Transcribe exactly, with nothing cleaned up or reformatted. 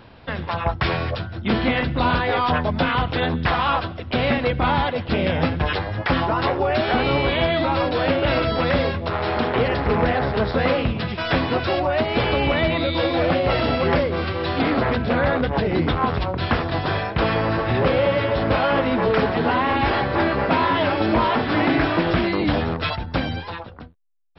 You can fly off a mountain top, anybody can. Run away, run away, run away, run away. It's the restless age. Look away, look away, look away, look away. You can turn the page. Hey, buddy, would you like to buy a watch?